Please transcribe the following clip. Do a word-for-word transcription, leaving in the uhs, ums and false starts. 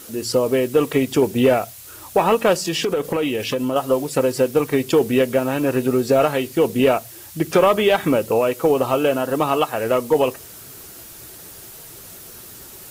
Addis Ababa ee dalka Itoobiya waxa halkaasi shir ay kula yeesheen madaxda ugu sareysa dalka Itoobiya gaar ahaan ra'iisul wasaaraha Itoobiya Doctor Abiy Ahmed oo ay ka wada hadleen arrimaha la xiriira gobolka